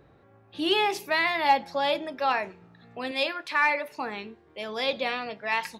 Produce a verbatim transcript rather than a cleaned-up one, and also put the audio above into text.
He and his friend had played in the garden. When they were tired of playing, they lay down in the grass